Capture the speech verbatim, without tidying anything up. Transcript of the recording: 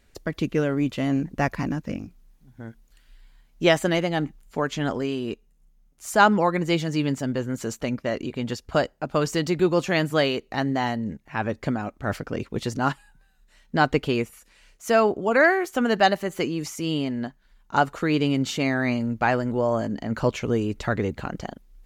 particular region, that kind of thing. Mm-hmm. Yes, and I think unfortunately, some organizations, even some businesses, think that you can just put a post into Google Translate and then have it come out perfectly, which is not not the case. So what are some of the benefits that you've seen of creating and sharing bilingual and, and culturally targeted content?